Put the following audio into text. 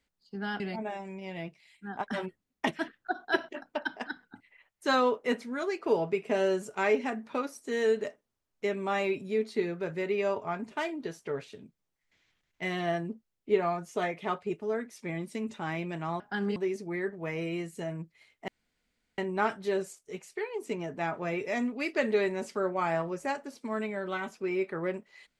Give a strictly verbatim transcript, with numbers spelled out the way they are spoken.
See that? Muting. I'm muting. Um, so it's really cool because I had posted in my YouTube a video on time distortion. And, you know, it's like how people are experiencing time and all these weird ways and, and and not just experiencing it that way. And we've been doing this for a while. Was that this morning or last week or when